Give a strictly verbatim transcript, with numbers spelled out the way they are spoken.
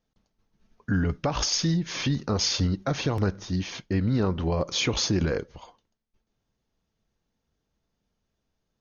Le Parsi fit un signe affirmatif et mit un doigt sur ses lèvres.